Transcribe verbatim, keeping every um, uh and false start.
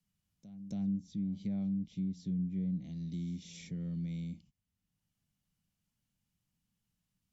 Tan Swie Hyang, Ji Sun Jun, and Lee Shermay.